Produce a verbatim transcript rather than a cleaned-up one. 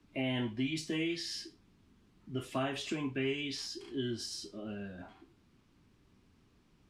And these days, the five-string bass is uh,